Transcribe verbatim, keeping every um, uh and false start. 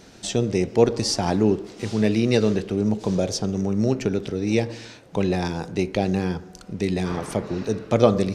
De deporte, salud, es una línea donde estuvimos conversando muy mucho el otro día con la decana de la facultad, perdón, del